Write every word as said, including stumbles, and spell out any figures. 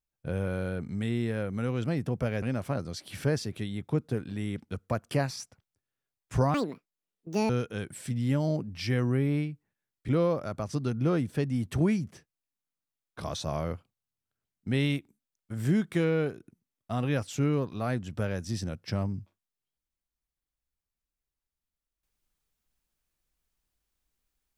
Euh, mais euh, malheureusement, il est trop paraîtré d'affaires. Donc, ce qu'il fait, c'est qu'il écoute les le podcasts Prime de euh, Filion, Jerry. Puis là, à partir de là, il fait des tweets. Crasseur. Mais vu que André Arthur, Live du Paradis, c'est notre chum,